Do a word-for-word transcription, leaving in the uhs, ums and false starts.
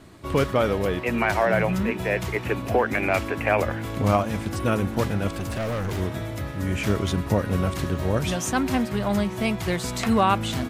Foot, by the way. In my heart, I don't think that it's important enough to tell her. Well, if it's not important enough to tell her, were you sure it was important enough to divorce? You know, sometimes we only think there's two options.